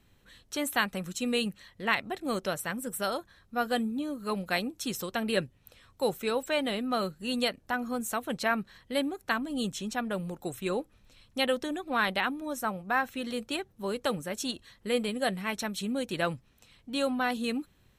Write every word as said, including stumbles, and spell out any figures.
Trên sàn Thành phố Hồ Chí Minh lại bất ngờ tỏa sáng rực rỡ và gần như gồng gánh chỉ số tăng điểm. Cổ phiếu vê en em ghi nhận tăng hơn sáu phần trăm lên mức tám mươi nghìn chín trăm đồng một cổ phiếu. Nhà đầu tư nước ngoài đã mua dòng ba phiên liên tiếp với tổng giá trị lên đến gần hai trăm chín mươi tỷ đồng. Điều mà hiếm